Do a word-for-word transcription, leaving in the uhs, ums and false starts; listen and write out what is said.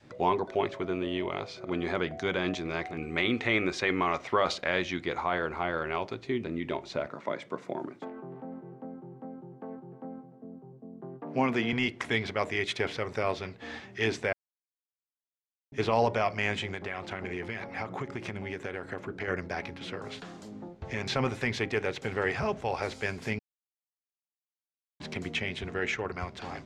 Longer points within the U S. When you have a good engine that can maintain the same amount of thrust as you get higher and higher in altitude, then you don't sacrifice performance. One of the unique things about the H T F seven thousand is that is all about managing the downtime of the event. How quickly can we get that aircraft repaired and back into service? And some of the things they did that's been very helpful has been things that can be changed in a very short amount of time.